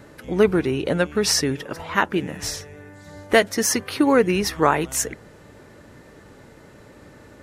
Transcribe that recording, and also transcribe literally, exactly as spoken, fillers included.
liberty, and the pursuit of happiness. That to secure these rights